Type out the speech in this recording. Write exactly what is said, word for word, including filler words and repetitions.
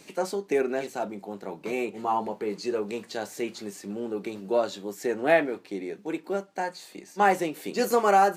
que tá solteiro, né? Quem sabe encontra alguém, uma alma perdida, alguém que te aceite nesse mundo, alguém que goste de você, não é, meu querido? Por enquanto tá difícil. Mas enfim, Dia dos Namorados